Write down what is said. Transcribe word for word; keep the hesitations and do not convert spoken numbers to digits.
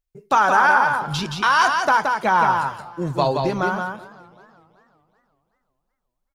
parar de atacar o Valdemar